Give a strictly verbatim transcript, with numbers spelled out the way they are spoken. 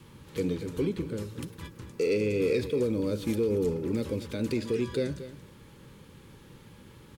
tendencias políticas, ¿no? Eh, esto, bueno, ha sido una constante histórica